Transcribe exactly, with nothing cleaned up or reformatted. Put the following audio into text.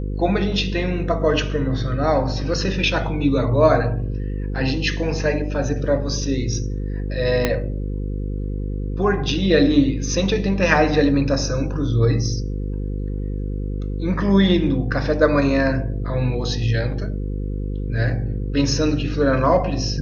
Como a gente tem um pacote promocional, se você fechar comigo agora, a gente consegue fazer para vocês é, por dia ali cento e oitenta reais de alimentação para os dois, incluindo café da manhã, almoço e janta, né? Pensando que Florianópolis